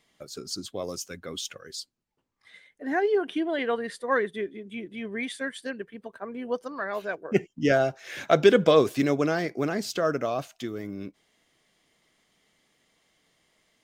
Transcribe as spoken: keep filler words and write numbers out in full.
as well as the ghost stories. And how do you accumulate all these stories? Do you, do you, do you research them? Do people come to you with them, or how does that work? Yeah, a bit of both. You know, when I when I started off doing